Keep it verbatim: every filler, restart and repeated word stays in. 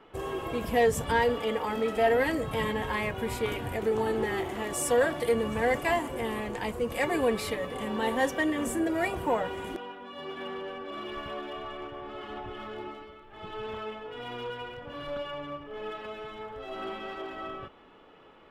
because I'm an Army veteran and I appreciate everyone that has served in America, and I think everyone should. And my husband is in the Marine Corps.